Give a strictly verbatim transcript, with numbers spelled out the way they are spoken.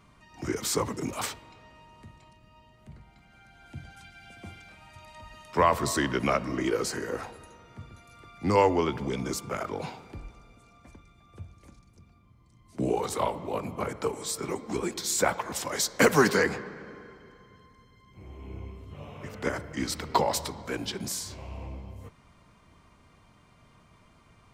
We have suffered enough. Prophecy did not lead us here, nor will it win this battle. Wars are won by those that are willing to sacrifice everything. If that is the cost of vengeance,